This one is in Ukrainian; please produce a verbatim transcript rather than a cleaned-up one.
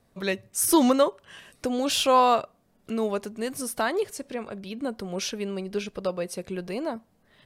блядь, сумно, тому що, ну, от один з останніх, це прям обідно, тому що він мені дуже подобається як людина.